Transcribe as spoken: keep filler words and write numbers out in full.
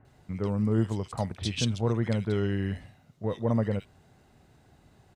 the removal of competitions. What are we going to do? What, what am I going to